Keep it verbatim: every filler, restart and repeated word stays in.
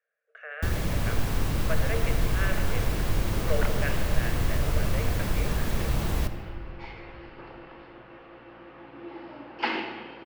ค่ะครับกว่าจะได้เห็นภาพเห็นโครงการทำงานแต่ละวันได้สังเกต